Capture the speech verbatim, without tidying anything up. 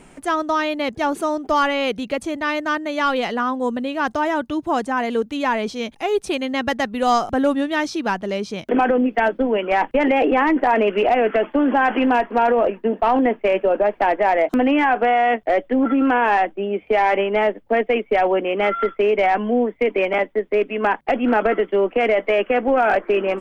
အကြောင်းသွားရင်းနဲ့ပျောက်ဆုံးသွားတဲ့ဒီကချင်တိုင်းရင်းသားနှစ်ယောက်ရဲ့အလောင်းကိုမနေ့ကတွားရောက်တူးဖော်ကြတယ်လို့သိရတယ်ရှင်အဲ့ဒီအခြေအနေနဲ့ပတ်သက်ပြီးတော့ဘယ်လိုမျိုးများရှိပါသလဲရှင်ကျမတို့မိသားစုဝင်တွေကရက်လက်ရမ်းကြာနေပြီအဲ့တော့စွန်းစားပြီးမှကျမတို့လူပေါင်း၂၀ကျော်တွားရှာကြတယ်မနေ့ကပဲတူးပြီးမှဒီဆရာတွေနဲ့ခွဲစိတ်ဆရာဝန်တွေနဲ့စစ်ဆေးတယ်အမှုစစ်တွေနဲ့စစ်ဆေးပြီးမှအဲ့ဒီမှာပဲတူခဲ့တယ်တဲခဲ့ဖို့အခြေအနေ